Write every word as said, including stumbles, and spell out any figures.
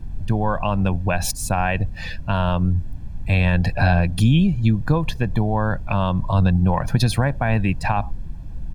door on the west side. Um, and uh, Guy, you go to the door um, on the north, which is right by the top